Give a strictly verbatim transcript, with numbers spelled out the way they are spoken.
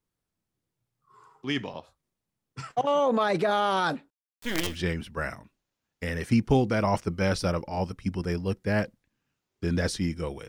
Leboff. Oh my God. Dude, James Brown. And if he pulled that off the best out of all the people they looked at, then that's who you go with.